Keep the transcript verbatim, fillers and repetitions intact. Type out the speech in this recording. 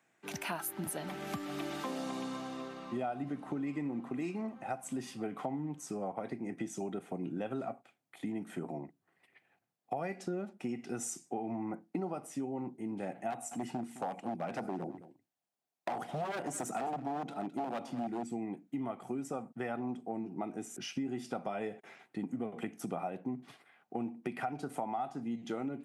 Carstensen. Ja, liebe Kolleginnen und Kollegen, herzlich willkommen zur heutigen Episode von Level Up Klinikführung. Heute geht es um Innovation in der ärztlichen Fort- und Weiterbildung. Auch hier ist das Angebot an innovativen Lösungen immer größer werdend und man ist schwierig dabei, den Überblick zu behalten. Und bekannte Formate wie Journal